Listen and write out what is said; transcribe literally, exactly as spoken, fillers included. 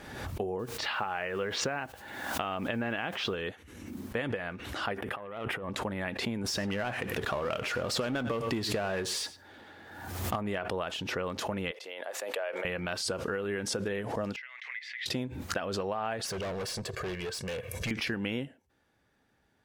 or Tyler Sapp. Um, and then actually, Bam Bam hiked the Colorado Trail in twenty nineteen, the same year I hiked the Colorado Trail. So I met both these guys on the Appalachian Trail in twenty eighteen. I think I may have messed up earlier and said they were on the trail in twenty sixteen. That was a lie, so don't listen to previous me. Future me